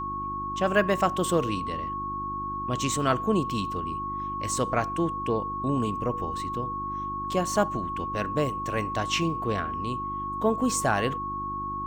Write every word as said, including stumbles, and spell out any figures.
ci avrebbe fatto sorridere, ma ci sono alcuni titoli, e soprattutto uno in proposito, che ha saputo per ben trentacinque anni conquistare il